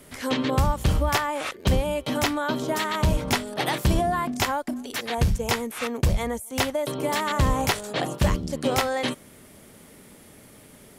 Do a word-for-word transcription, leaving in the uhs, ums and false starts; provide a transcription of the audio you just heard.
Come off quiet, may come off shy, but I feel like talking, feel like dancing when I see this guy. What's practical and